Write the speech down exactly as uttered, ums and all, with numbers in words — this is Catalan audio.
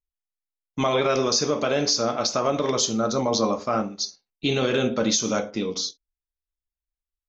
Malgrat la seva aparença, estaven relacionats amb els elefants i no eren perissodàctils.